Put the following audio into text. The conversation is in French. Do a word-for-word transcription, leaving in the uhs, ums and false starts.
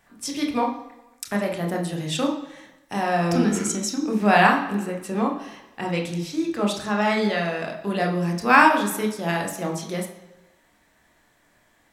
Typiquement, avec la table du réchaud... Euh, Ton association. Voilà, exactement. Avec les filles, quand je travaille euh, au laboratoire, je sais qu'il y a... C'est Antigaz